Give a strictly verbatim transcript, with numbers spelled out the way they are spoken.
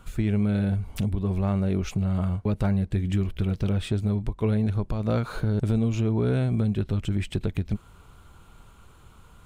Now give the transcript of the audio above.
firmy budowlane już na łatanie tych dziur, które teraz się znowu po kolejnych opadach wynurzyły. Będzie to oczywiście takie